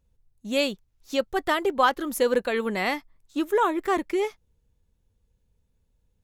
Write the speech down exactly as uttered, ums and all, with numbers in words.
ஏய், எப்ப தாண்டி பாத்ரூம் செவுரு கழுவுன? இவ்ளோ அழுக்கா இருக்கு.